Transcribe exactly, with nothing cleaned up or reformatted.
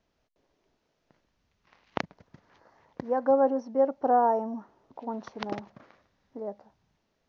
я говорю сберпрайм конченая лето